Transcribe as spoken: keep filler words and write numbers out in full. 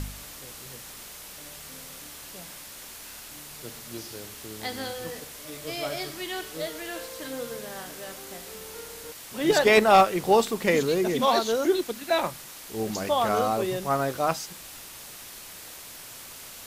Ja. Altså, et, et minut, et minut stillhed vil være passende. Vi skal ind og i gruslokalet, ikke? Jeg får skyld for det der. Oh my god, du brænder i græs.